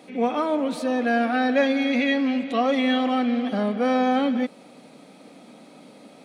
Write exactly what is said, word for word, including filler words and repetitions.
وأرسل عليهم طيرا أبابيل